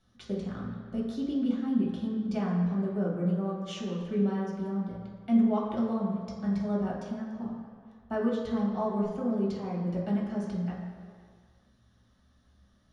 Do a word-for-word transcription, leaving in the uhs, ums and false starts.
to the town, but keeping behind it came down upon the road running along the shore three miles beyond it, and walked along it until about ten o'clock, by which time all were thoroughly tired with their unaccustomed